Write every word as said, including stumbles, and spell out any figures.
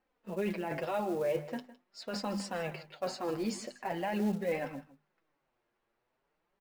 Rue de la Graouette, soixante-cinq, trois cent dix à Laloubert